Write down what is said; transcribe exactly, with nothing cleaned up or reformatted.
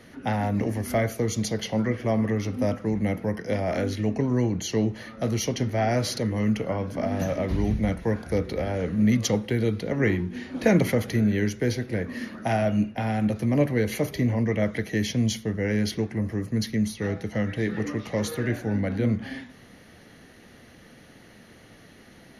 and over five thousand six hundred kilometres of that road network uh, is local roads. So uh, there's such a vast amount of uh, a road network that uh, needs updated every ten to fifteen years basically. Um, and at the minute we have fifteen hundred applications for various local improvement schemes throughout the county, which would cost thirty-four million.